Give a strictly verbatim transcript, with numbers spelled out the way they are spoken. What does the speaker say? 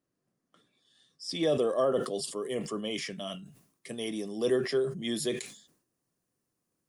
See other articles for information on Canadian literature, music,